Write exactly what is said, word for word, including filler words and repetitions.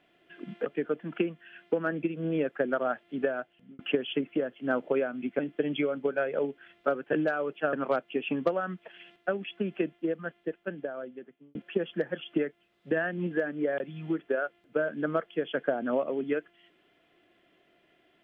پێکەوتن بکەین بۆمان گرنگ نییە کە لە ڕاستیدا کێشەی سیاسی ناوخۆی ئەمریکا سەرنجیوان بۆ لای ئەو بابەتە لاوە چاوان ڕابکێشین بەڵام ئەو شتێک کە ئێمە سرپەن داوای لێ دەکەین پێش لە هەر شتێک دانی زانیاری وردە بە لەمەڕ کێشەکانەوە ئەوە یەک